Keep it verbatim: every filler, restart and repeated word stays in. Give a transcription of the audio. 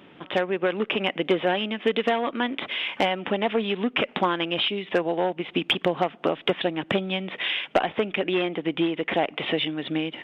We were looking at the design of the development. Um, whenever you look at planning issues, there will always be people have, of differing opinions, but I think at the end of the day, the correct decision was made.